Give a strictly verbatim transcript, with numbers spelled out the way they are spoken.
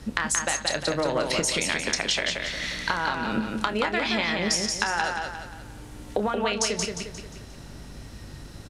aspect of the role of history and architecture. Um, on the other hand, uh, one way to